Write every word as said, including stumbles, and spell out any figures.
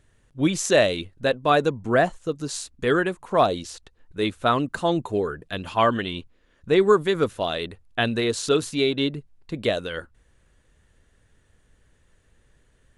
We say that by the breath of the Spirit of Christ, they found concord and harmony. They were vivified, and they associated together.